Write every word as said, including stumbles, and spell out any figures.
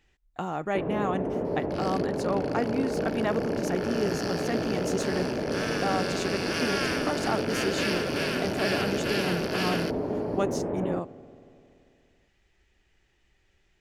uh, right now, and I um, and so I use I mean, I would look at these ideas of sentience to sort of, uh, to sort of, you know, to parse out this issue and try to understand, um, what's, you know